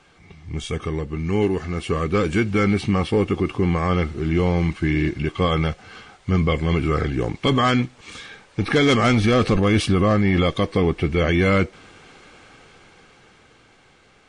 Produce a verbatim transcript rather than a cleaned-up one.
مساك الله بالنور، وإحنا سعداء جدا نسمع صوتك وتكون معنا اليوم في لقائنا من برنامج رأي اليوم. طبعا نتكلم عن زيارة الرئيس الإيراني إلى قطر والتداعيات